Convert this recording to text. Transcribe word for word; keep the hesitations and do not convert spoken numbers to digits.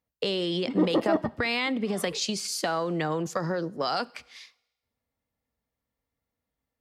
a makeup brand because like she's so known for her look.